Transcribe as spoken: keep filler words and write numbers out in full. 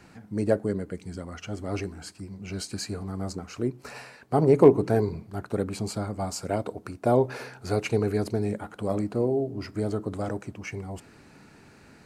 My ďakujeme pekne za váš čas, vážime si, že ste si ho na nás našli. Mám niekoľko tém, na ktoré by som sa vás rád opýtal. Začneme viac menej aktualitou. Už viac ako dva roky, tuším, na